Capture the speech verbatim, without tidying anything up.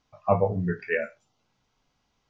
aber umgekehrt.